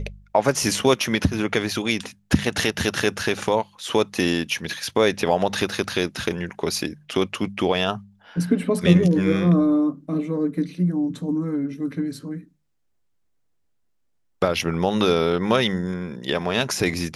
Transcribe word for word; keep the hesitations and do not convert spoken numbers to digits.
En fait, c'est soit tu maîtrises le clavier-souris et t'es très très très très très fort, soit t'es, tu maîtrises pas et t'es vraiment très très très très nul, quoi. C'est soit tout ou rien. Est-ce que tu penses qu'un Mais jour on verra hum, un, un joueur Rocket League en tournoi euh, jouer au clavier-souris? bah, je me demande, euh, moi, il, m- il y a moyen que ça existe